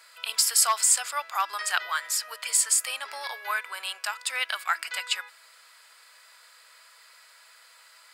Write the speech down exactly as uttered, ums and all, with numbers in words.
aims to solve several problems at once with his sustainable award-winning Doctorate of Architecture